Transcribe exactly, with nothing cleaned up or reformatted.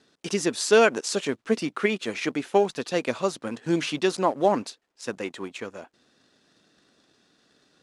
"It is absurd that such a pretty creature should be forced to take a husband whom she does not want," said they to each other.